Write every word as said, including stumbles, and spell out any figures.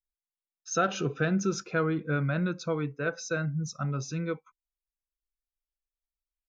Such offences carry a mandatory death sentence under Singapore